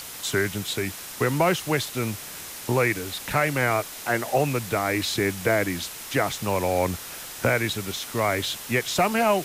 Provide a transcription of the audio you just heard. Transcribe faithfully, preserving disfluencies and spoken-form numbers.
insurgency, where most Western leaders came out and on the day said that is just not on, that is a disgrace. Yet somehow